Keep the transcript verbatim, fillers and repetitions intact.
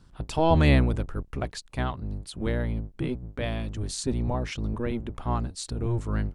A tall man with a perplexed countenance, wearing a big badge with city marshal engraved upon it, stood over him.